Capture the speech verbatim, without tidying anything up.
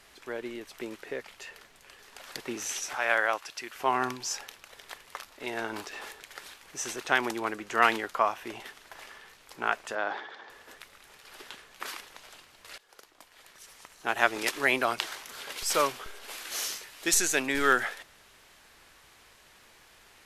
It's ready, it's being picked at these higher altitude farms, and this is the time when you want to be drying your coffee, not uh, not having it rained on. So this is a newer